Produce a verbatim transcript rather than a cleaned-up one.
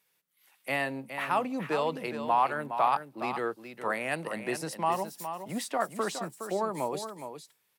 And, and how do you build, do you build a modern, a modern thought leader, leader brand, brand and business, and model? business model? You start, you first, start and first and foremost, foremost